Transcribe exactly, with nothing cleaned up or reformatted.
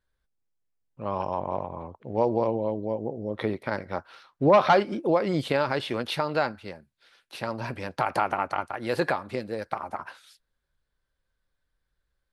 哦哦哦，我我我我我我可以看一看。我还我以前还喜欢枪战片，枪战片打打打打打，也是港片这些打打。